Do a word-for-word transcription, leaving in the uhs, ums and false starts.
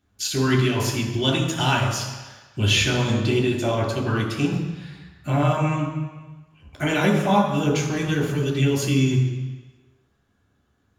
story D L C, Bloody Ties, was shown and dated until October eighteenth. Um, I mean, I thought the trailer for the D L C